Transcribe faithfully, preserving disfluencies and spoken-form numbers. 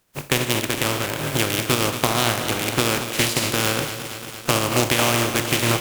根据这个标准有一个方案，有一个执行的呃目标，有个执行的